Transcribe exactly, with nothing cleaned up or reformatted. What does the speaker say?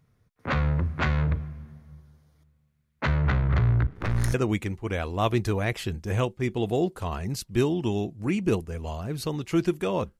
Together we can put our love into action to help people of all kinds build or rebuild their lives on the truth of God.